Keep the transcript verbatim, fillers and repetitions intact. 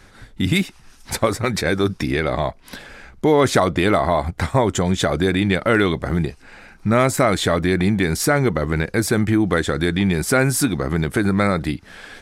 咦，早上起来都跌了哈，不过小跌了哈，道琼小跌 零点二六 个百分点，纳斯达克小跌 零点三 个百分点， S and P 五百 小跌 零点三四 个百分点，费城半导体